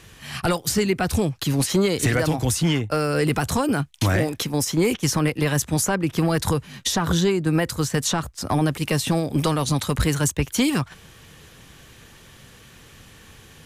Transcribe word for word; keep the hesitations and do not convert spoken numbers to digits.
Alors, c'est les patrons qui vont signer. C'est évidemment. les patrons qui vont signer. Euh, et les patronnes qui, ouais. vont, qui vont signer, qui sont les, les responsables et qui vont être chargés de mettre cette charte en application dans leurs entreprises respectives.